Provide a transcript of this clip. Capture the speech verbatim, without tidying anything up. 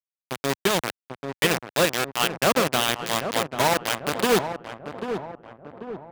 Minutes later, another nine one one call went to voicemail.